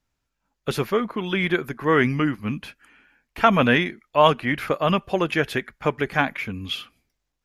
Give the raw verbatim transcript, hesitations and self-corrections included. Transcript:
As a vocal leader of the growing movement, Khamenei argued for unapologetic public actions.